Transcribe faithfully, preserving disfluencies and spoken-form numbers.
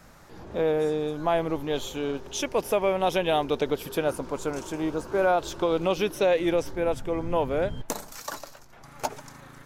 Mają również trzy podstawowe narzędzia nam do tego ćwiczenia są potrzebne, czyli rozpieracz, nożyce i rozpieracz kolumnowy.